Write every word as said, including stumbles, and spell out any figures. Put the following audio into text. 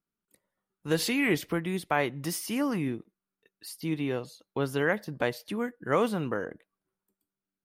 The series, produced by Desilu Studios, was directed by Stuart Rosenberg.